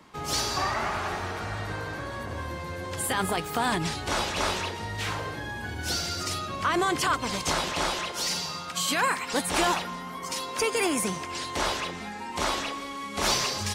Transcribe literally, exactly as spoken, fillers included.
Sounds like fun. I'm on top of it. Sure, let's go. Take it easy.